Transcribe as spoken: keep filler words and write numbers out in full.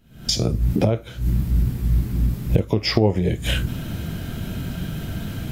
Tak? Jako człowiek.